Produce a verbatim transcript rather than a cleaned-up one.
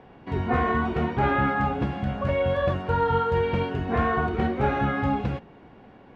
Round and round, wheels going round and round.